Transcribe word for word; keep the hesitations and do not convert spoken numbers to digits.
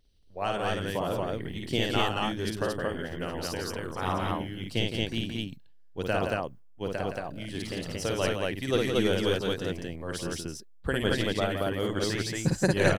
Why do I even fly over? You cannot do this program if you're not on steroids. You, you can't compete without without without without. You just can't. So like like if you look at U S weightlifting versus pretty much anybody overseas, yeah,